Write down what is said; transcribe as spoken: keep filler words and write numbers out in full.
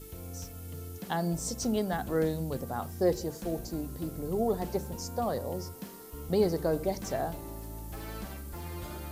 And sitting in that room with about thirty or forty people who all had different styles, me as a go-getter,